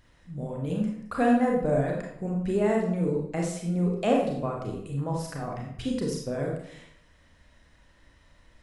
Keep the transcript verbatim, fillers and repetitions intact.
Mourning Colonel Berg, whom Pierre knew as he knew everybody in Moscow and Petersburg,